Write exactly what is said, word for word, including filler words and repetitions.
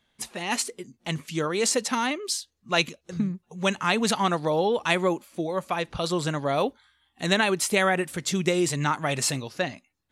fast and furious at times. Like hmm. when I was on a roll, I wrote four or five puzzles in a row, and then I would stare at it for two days and not write a single thing.